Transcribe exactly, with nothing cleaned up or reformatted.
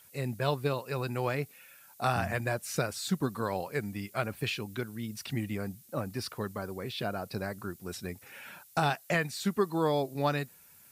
in Belleville, Illinois. Uh, and that's uh, Supergirl in the unofficial Goodreads community on, on Discord, by the way. Shout out to that group listening. Uh, and Supergirl wanted